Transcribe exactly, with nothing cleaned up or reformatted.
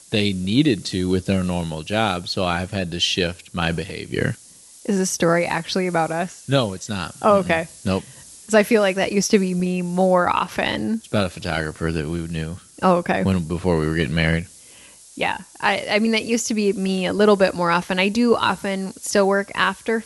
they needed to with their normal job, so I've had to shift my behavior. Is this story actually about us? No, it's not. Oh, okay. Mm-hmm. Nope. Because I feel like that used to be me more often. It's about a photographer that we knew. Oh, okay. When, before we were getting married. Yeah. I, I mean, that used to be me a little bit more often. I do often still work after